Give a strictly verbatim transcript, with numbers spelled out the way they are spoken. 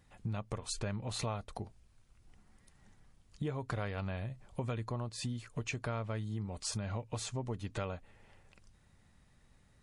na prostém oslátku. Jeho krajané o Velikonocích očekávají mocného osvoboditele.